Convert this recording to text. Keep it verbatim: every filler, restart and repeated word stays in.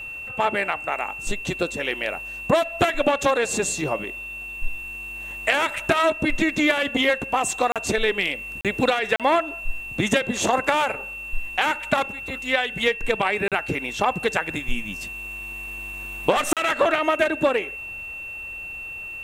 পাবেন আপনারা শিক্ষিত ছেলে মেয়েরা। প্রত্যেক বছর এসএসসি হবে। একটাও পিটিটিআই বিএড পাস করা ছেলে মেয়ে, ত্রিপুরায় যেমন বিজেপি সরকার একটা পিটিটিআই বিএড কে বাইরে রাখেনি, সবকে চাকরি দিয়ে দিয়েছে। ভরসা রাখুন আমাদের উপরে।